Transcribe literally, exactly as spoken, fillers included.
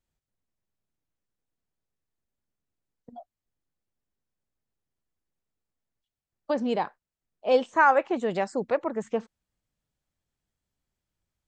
Pues mira, él sabe que yo ya supe, porque es que